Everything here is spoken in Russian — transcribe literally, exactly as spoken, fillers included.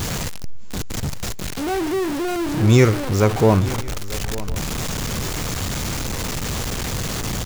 Мир, закон.